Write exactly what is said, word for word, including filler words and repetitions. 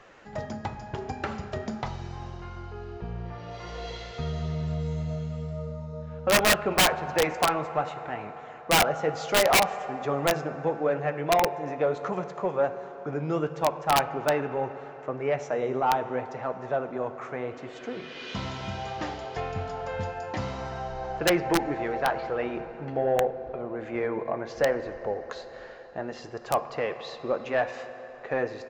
Hello, welcome back to today's final splash of paint. Right, let's head straight off and join resident bookworm Henry Moult as he goes cover to cover with another top title available from the S I A library to help develop your creative streak. Today's book review is actually more of a review on a series of books, and this is the top tips. We've got Jeff Kers's